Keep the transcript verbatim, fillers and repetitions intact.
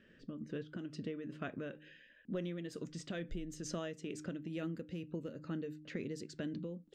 month, kind of to do with the fact that when you're in a sort of dystopian society, it's kind of the younger people that are kind of treated as expendable.